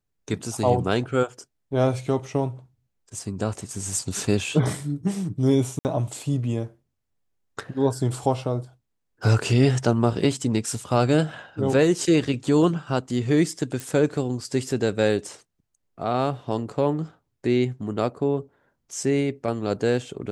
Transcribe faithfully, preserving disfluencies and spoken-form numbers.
Gibt es nicht in Haut. Minecraft? Ja, ich glaube schon. Deswegen dachte ich, das ist ein Fisch. Nee, ist eine Amphibie. Sowas wie ein Frosch halt. Okay, dann mache ich die nächste Frage. Jo. Welche Region hat die höchste Bevölkerungsdichte der Welt? A. Hongkong, B. Monaco, C. Bangladesch oder